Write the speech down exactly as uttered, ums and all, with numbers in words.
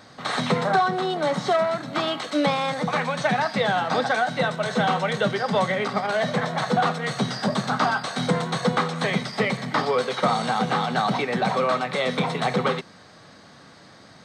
Tony no es short dick man. Ay, muchas gracias, muchas gracias por ese bonito piropo que he dicho. Sí, sí. You were the crown, now, now, now. Tienes la corona que es like a ready.